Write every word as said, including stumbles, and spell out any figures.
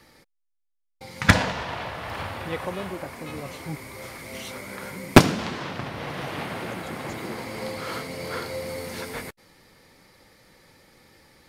Nie komentuj tak sobie właśnie.